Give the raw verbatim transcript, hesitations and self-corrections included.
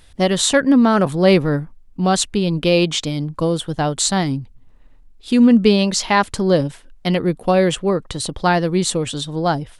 That a certain amount of labor must be engaged in goes without saying. Human beings have to live, and it requires work to supply the resources of life.